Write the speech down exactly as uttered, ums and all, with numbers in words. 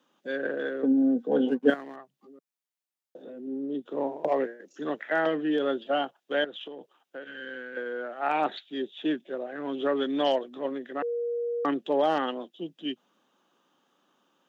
eh, come si chiama? Eh, micro, vabbè, Pino Calvi era già verso eh, Aschi, eccetera, erano già del nord, Gorni Mantovano, tutti